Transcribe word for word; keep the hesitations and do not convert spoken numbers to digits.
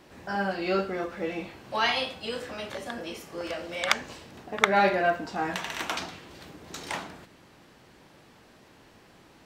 Uh, you look real pretty. Why didn't you come to Sunday school, young man? I forgot I got up in time.